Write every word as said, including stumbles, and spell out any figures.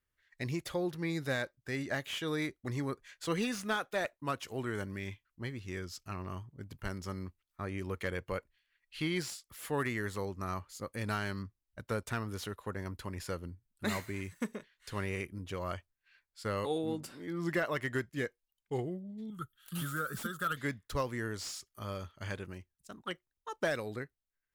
And he told me that they actually, when he was, so he's not that much older than me. Maybe he is. I don't know. It depends on how you look at it. But he's forty years old now. So, and I'm, at the time of this recording, I'm twenty-seven. And I'll be twenty-eight in July. So old. He's got like a good, yeah, old. He's got, so he's got a good twelve years uh, ahead of me. So I'm like, not that older.